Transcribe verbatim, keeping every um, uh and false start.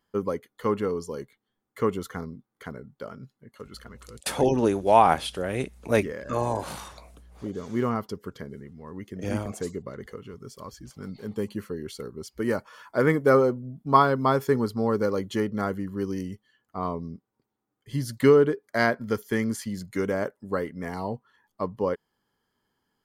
like Kojo's like Kojo's kind of kind of done. Like, Kojo's kind of cooked. Totally washed, right? Like, yeah. oh, we don't we don't have to pretend anymore. We can yeah. we can say goodbye to Kojo this offseason, and, and thank you for your service. But yeah, I think that my my thing was more that like Jaden Ivey really, um, he's good at the things he's good at right now, uh, but